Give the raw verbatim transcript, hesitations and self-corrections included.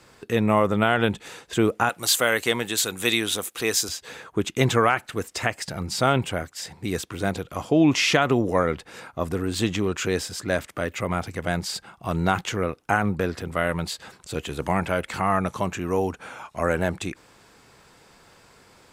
in Northern Ireland through atmospheric images and videos of places which interact with text and soundtracks. He has presented a whole shadow world of the residual traces left by traumatic events on natural and built environments, such as a burnt out car on a country road or an empty